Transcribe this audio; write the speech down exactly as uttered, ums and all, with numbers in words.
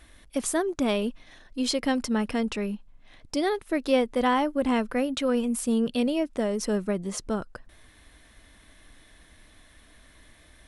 If some day you should come to my country, do not forget that I would have great joy in seeing any of those who have read this book.